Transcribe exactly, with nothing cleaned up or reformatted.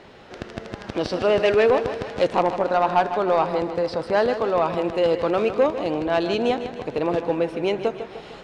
Nosotros, desde luego, estamos por trabajar con los agentes sociales, con los agentes económicos, en una línea, porque tenemos el convencimiento